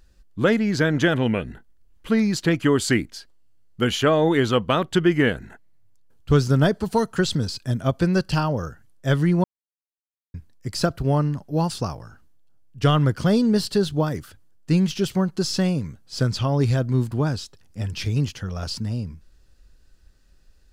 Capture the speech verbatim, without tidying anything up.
Ladies and gentlemen, please take your seats. The show is about to begin. 'Twas the night before Christmas, and up in the tower, everyone except one wallflower. John McClane missed his wife. Things just weren't the same since Holly had moved west and changed her last name.